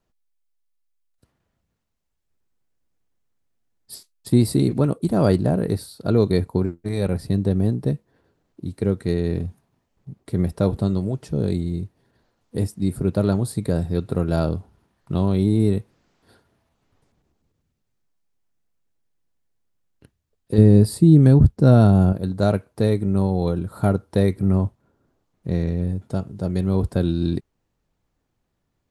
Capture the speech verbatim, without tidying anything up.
Sí, sí. Bueno, ir a bailar es algo que descubrí recientemente y creo que, que me está gustando mucho y es disfrutar la música desde otro lado, ¿no? Ir, eh, sí, me gusta el dark techno o el hard techno. eh, ta- también me gusta el